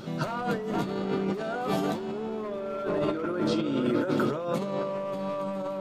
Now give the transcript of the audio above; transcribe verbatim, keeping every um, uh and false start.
Hallelujah, for the glory of Jesus.